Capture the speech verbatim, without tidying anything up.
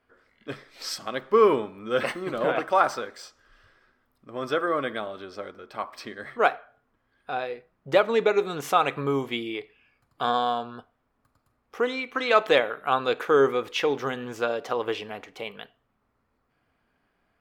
Sonic Boom, the you know right. the classics, the ones everyone acknowledges are the top tier. Right. Uh, definitely better than the Sonic movie. Um, pretty pretty up there on the curve of children's uh, television entertainment.